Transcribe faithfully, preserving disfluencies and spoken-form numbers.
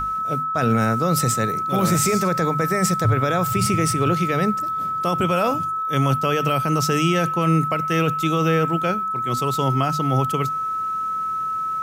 Palma, don César, ¿cómo bueno, se siente para esta competencia? ¿Está preparado física y psicológicamente? Estamos preparados. Hemos estado ya trabajando hace días con parte de los chicos de Ruca, porque nosotros somos más, somos ocho personas.